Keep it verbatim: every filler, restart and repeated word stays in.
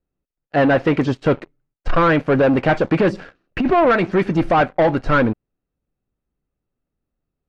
And I think it just took time for them to catch up, because people are running three fifty-five all the time.